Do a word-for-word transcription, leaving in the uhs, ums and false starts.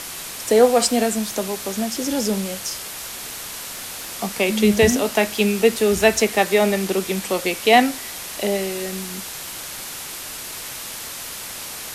Chcę ją właśnie razem z Tobą poznać i zrozumieć. Okej, okay, czyli to jest o takim byciu zaciekawionym drugim człowiekiem. Ym...